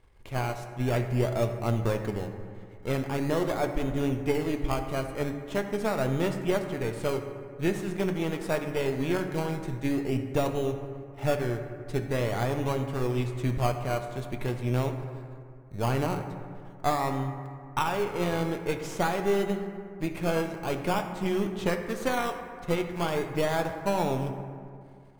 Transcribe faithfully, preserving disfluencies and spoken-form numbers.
cast the idea of Unbreakable. And I know that I've been doing daily podcasts, and check this out, I missed yesterday, so this is going to be an exciting day. We are going to do a double header today. I am going to release two podcasts just because, you know, why not? Um, I am excited because I got to, check this out, take my dad home